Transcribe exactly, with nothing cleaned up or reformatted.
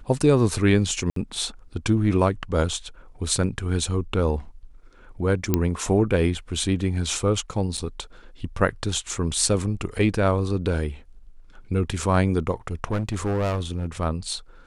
Of the other three instruments, the two he liked best were sent to his hotel, where during four days preceding his first concert he practiced from seven to eight hours a day, notifying the doctor twenty-four hours in advance